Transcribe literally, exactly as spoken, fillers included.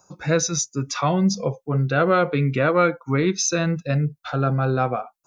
passes the towns of Bundarra, Bingara, Gravesend and Palamalava.